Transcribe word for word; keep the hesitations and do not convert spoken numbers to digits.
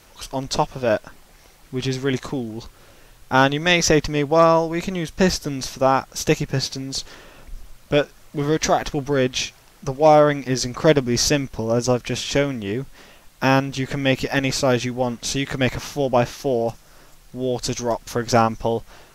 on top of it, which is really cool. And you may say to me, well, we can use pistons for that, sticky pistons, but with a retractable bridge the wiring is incredibly simple, as I've just shown you, and you can make it any size you want. So you can make a four by four water drop, for example,